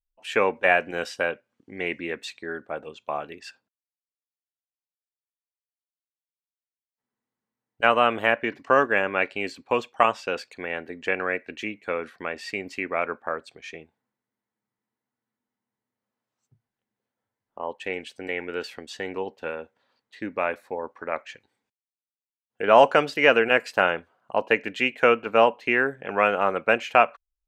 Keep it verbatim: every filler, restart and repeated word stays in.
show badness that may be obscured by those bodies. Now that I'm happy with the program, I can use the post-process command to generate the G-code for my C N C router parts machine. I'll change the name of this from single to two by four production. It all comes together next time. I'll take the G-code developed here and run it on a benchtop